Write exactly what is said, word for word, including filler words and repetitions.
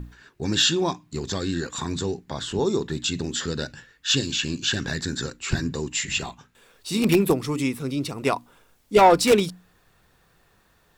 我们希望有朝一日杭州把所有对机动车的限行限牌政策全都取消。习近平总书记曾经强调，要建立